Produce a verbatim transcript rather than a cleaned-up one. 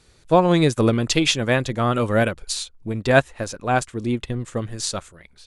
Following is the lamentation of Antigone over Oedipus, when death has at last relieved him from his sufferings.